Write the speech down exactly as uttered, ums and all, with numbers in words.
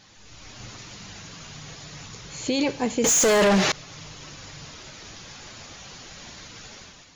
фильм офицеры.